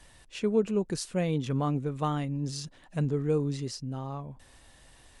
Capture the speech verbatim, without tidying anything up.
She would look strange among the vines and the roses now.